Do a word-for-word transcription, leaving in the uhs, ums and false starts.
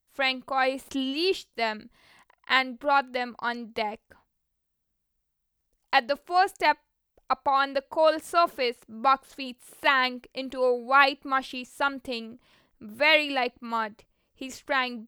Francois leashed them and brought them on deck. At the first step upon the cold surface, Buck's feet sank into a white mushy something very like mud. He sprang